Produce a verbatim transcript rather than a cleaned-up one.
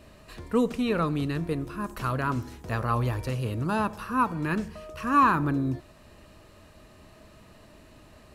รูปที่เรามีนั้นเป็นภาพขาวดำแต่เราอยากจะเห็นว่าภาพนั้นถ้ามัน